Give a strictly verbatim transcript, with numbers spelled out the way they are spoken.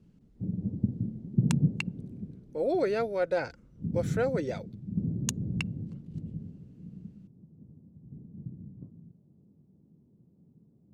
Wɔwɔ yawo da a wɔfrɛ wo yaw.